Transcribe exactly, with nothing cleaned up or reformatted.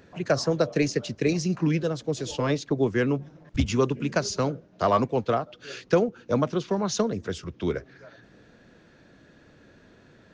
Aplicação da trezentos e setenta e três incluída nas concessões que o governo pediu a duplicação, está lá no contrato. Então, é uma transformação na infraestrutura.